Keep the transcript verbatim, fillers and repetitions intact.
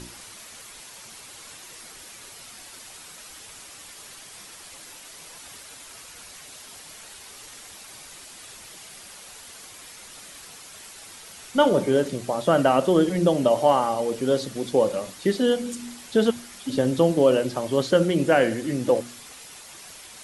那我觉得挺划算的啊。作为运动的话，我觉得是不错的。其实就是以前中国人常说“生命在于运动”，